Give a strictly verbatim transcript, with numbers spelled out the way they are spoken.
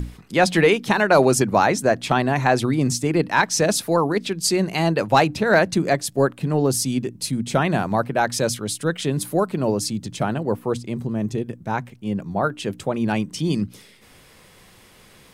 Yesterday, Canada was advised that China has reinstated access for Richardson and Viterra to export canola seed to China. Market access restrictions for canola seed to China were first implemented back in March of twenty nineteen.